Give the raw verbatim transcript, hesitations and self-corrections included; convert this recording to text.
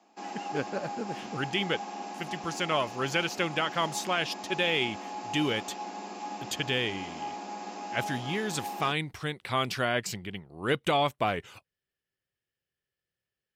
Redeem it. fifty percent off. rosettastone.com slash today. Do it today. After years of fine print contracts and getting ripped off by